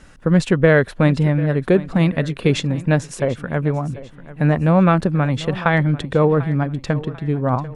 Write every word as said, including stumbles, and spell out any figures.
For Mister Bear explained to him that a good plain education is necessary for everyone, and that no amount of money should hire him to go where he might be tempted to do wrong.